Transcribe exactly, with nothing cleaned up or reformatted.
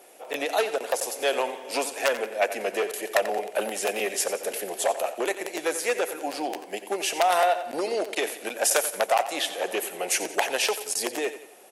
اللي أيضا خصصنا لهم جزء هام الاعتمادات في قانون الميزانية لسنة ألفين وتسعة عشر. ولكن إذا زيادة في الأجور ما يكونش معها نمو كافي للأسف ما تعطيش الأهداف المنشود. وإحنا شفت زيادات